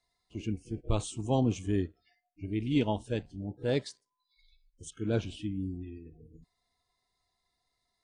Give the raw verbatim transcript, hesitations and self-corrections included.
que je ne fais pas souvent, mais je vais, je vais lire en fait mon texte, parce que là je suis